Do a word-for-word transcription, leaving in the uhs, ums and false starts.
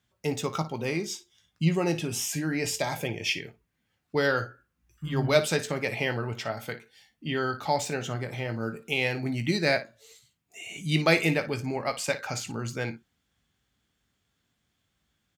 into a couple of days, you run into a serious staffing issue where mm-hmm. your website's going to get hammered with traffic. Your call center is going to get hammered. And when you do that, you might end up with more upset customers than